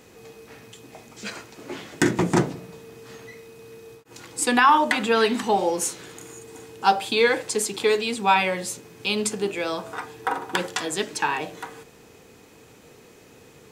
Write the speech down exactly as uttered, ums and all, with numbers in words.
So now I'll be drilling holes up here to secure these wires into the drill with a zip tie.